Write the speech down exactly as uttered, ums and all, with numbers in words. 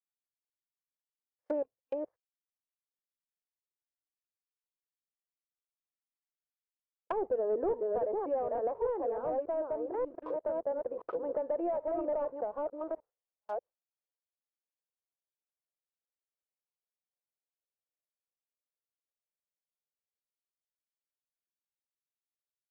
Sí, es, ay, pero de luz, de verdad, parecía una lasaña, ¿no? Ahorita de comprar, estaba tan rico. Me encantaría hacer una pasta.